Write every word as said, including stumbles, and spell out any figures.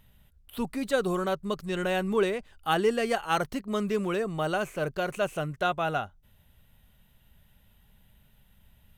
चुकीच्या धोरणात्मक निर्णयांमुळे आलेल्या या आर्थिक मंदीमुळे मला सरकारचा संताप आला.